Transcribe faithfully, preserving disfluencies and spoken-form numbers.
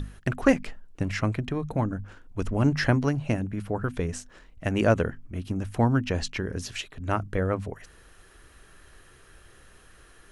and quick, then shrunk into a corner, with one trembling hand before her face, and the other making the former gesture as if she could not bear a voice.